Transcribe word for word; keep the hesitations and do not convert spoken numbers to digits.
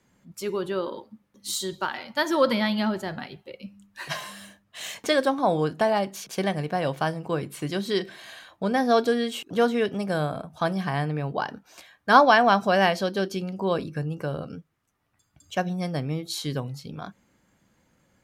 结果就失败。但是我等一下应该会再买一杯。这个状况我大概前两个礼拜有发生过一次，就是我那时候就是去就去那个黄金海岸那边玩，然后玩一玩回来的时候就经过一个那个 shopping center 里面去吃东西嘛，